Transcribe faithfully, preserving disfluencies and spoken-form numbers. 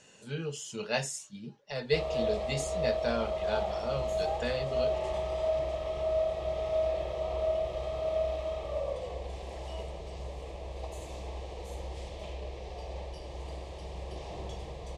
Gravure sur acier avec le dessinateur-graveur de timbre